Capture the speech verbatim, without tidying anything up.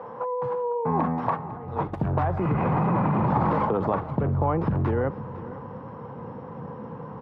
There's like Bitcoin, Ethereum.